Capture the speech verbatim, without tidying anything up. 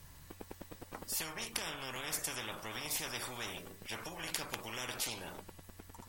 Se ubica al noroeste de la provincia de Hubei, República Popular China.